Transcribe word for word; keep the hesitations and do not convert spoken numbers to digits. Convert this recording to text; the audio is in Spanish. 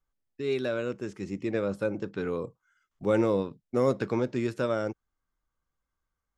Sí, la verdad es que sí tiene bastante, pero bueno, no, te comento, yo estaba